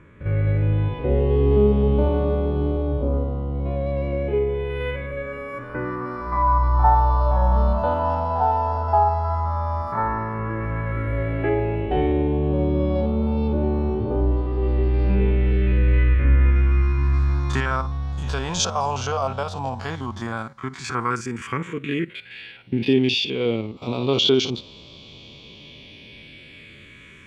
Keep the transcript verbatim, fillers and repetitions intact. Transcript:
Der italienische Arrangeur Alberto Mompello, der glücklicherweise in Frankfurt lebt, mit dem ich äh, an anderer Stelle schon